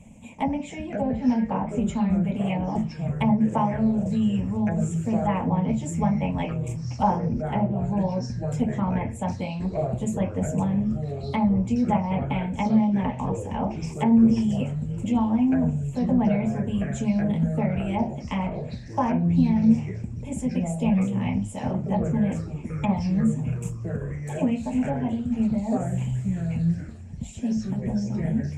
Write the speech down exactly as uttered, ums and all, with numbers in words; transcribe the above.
And make sure you go to my BoxyCharm video and follow the rules for that one. It's just one thing, like um, I have a rule to comment something just like this one, and do that and, and learn that also. And the drawing for the winners will be June thirtieth at five p m Pacific Standard Time, so that's when it ends. Anyways, let me go ahead and do this. Shape up a little bit.